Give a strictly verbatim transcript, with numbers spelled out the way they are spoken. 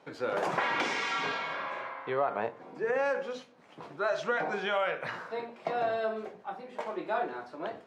It's alright. You right, mate? Yeah, just let's wreck the joint. I think um, I think we should probably go now, Tommy.